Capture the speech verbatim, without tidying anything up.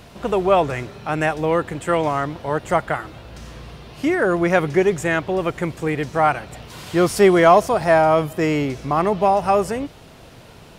Look at the welding on that lower control arm or truck arm. Here we have a good example of a completed product. You'll see we also have the monoball housing,